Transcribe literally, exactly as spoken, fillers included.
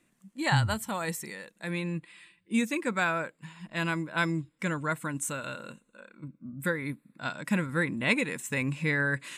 Yeah, that's how I see it. I mean, you think about, and I'm I'm going to reference a, a very uh, kind of a very negative thing here.